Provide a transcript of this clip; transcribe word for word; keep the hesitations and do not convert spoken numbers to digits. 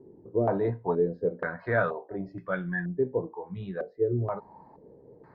Los vales pueden ser canjeados principalmente por comidas y almuerzos